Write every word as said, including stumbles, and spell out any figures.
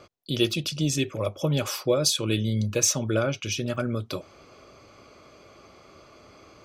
Il est utilisé pour la première fois sur les lignes d'assemblage de General Motors.